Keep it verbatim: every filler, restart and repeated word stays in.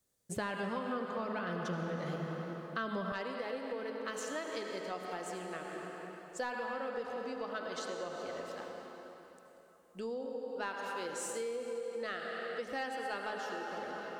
ضربه ها هم کار را انجام بدهید. اما هری در این مورد اصلاً انعطاف پذیر نبود. ضربه ها را به خوبی با هم اشتباه گرفتند. دو، وقفه، سه، نه، بهتر است از اول شروع کنیم.